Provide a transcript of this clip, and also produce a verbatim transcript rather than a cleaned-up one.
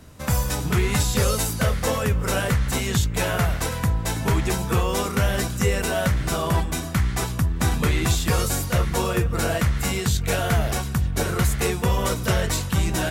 Мы еще с тобой, братишка, будем в городе родном. Мы еще с тобой, братишка, русской водочки